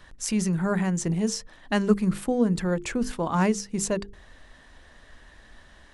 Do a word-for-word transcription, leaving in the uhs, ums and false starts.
Seizing her hands in his and looking full into her truthful eyes, he said,